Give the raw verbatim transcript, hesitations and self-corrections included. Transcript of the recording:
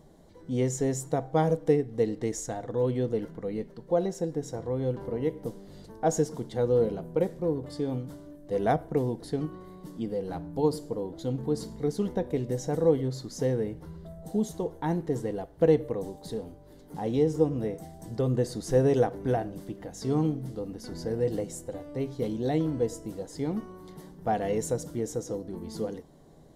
Y es esta parte del desarrollo del proyecto. ¿Cuál es el desarrollo del proyecto? Has escuchado de la preproducción, de la producción y de la postproducción. Pues resulta que el desarrollo sucede justo antes de la preproducción. Ahí es donde, donde sucede la planificación, donde sucede la estrategia y la investigación para esas piezas audiovisuales.